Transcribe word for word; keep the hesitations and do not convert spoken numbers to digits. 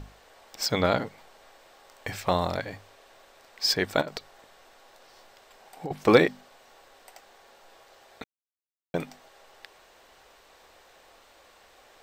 So now, if I save that, hopefully,